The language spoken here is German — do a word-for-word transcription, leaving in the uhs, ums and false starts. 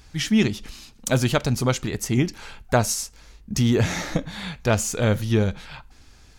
Wie schwierig. Also ich habe dann zum Beispiel erzählt, dass, die, dass äh, wir